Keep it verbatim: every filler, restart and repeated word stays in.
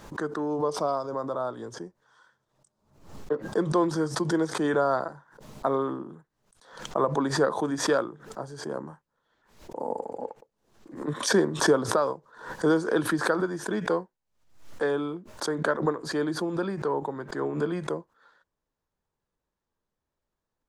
que tú vas a demandar a alguien, ¿sí? Entonces tú tienes que ir a, al, a la policía judicial, así se llama. O, sí, sí, al estado. Entonces el fiscal de distrito, él se encarga, bueno, si él hizo un delito o cometió un delito,